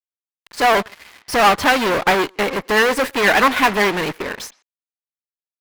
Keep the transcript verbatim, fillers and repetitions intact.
So, so I'll tell you, I, if there is a fear, I don't have very many fears.